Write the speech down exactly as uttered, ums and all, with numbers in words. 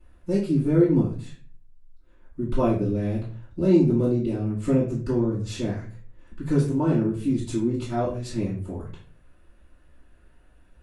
"Thank you very much," replied the lad, laying the money down in front of the door of the shack, because the miner refused to reach out his hand for it.